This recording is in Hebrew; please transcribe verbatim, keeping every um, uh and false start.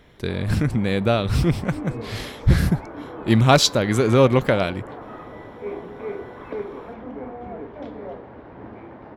נהדר. עם השטג, זה עוד לא קרה לי.